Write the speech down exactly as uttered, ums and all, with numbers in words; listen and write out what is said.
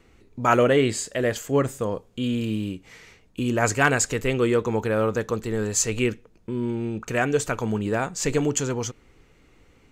valoréis el esfuerzo y, y las ganas que tengo yo como creador de contenido de seguir mmm, creando esta comunidad. Sé que muchos de vosotros